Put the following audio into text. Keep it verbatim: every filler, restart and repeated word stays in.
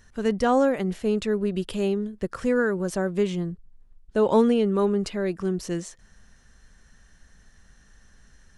For the duller and fainter we became, the clearer was our vision, though only in momentary glimpses.